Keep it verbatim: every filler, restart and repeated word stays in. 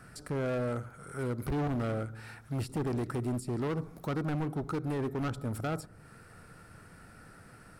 că împreună misterele credinței lor, cu atât mai mult cu cât ne recunoaștem frați,